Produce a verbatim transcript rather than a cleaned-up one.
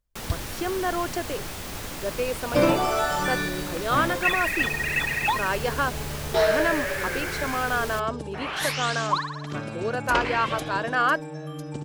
मह्यं न रोचते। गते समये तत् भयानकमासीत्। प्रायः दहनम् अपेक्षमाणानां निरीक्षकाणां कठोरतायाः कारणात्